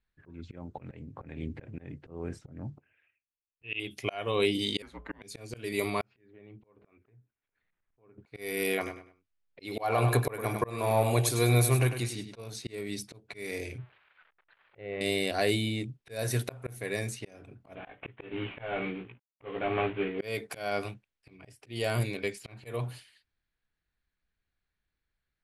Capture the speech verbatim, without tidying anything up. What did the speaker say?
evolución con la, in- con el internet y todo esto, ¿no? Y claro, y eso que mencionas del idioma sí es bien importante, porque mm, igual aunque por ejemplo no, muchas veces no es un requisito, sí he visto que eh, ahí te da cierta preferencia para que te elijan programas de beca, de maestría en el extranjero.